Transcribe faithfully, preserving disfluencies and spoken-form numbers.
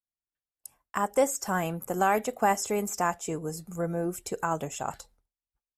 At this time, the large equestrian statue was removed to Aldershot.